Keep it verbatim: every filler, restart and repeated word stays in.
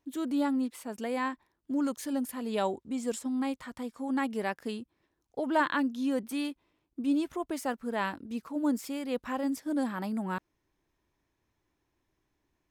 जुदि आंनि फिसाज्लाया मुलुग सोलोंसालियाव बिजिरसंनाय थाथायखौ नागिराखै, अब्ला आं गियो दि बिनि प्रफेसारफोरा बिखौ मोनसे रेफारेन्स होनो हानाय नङा।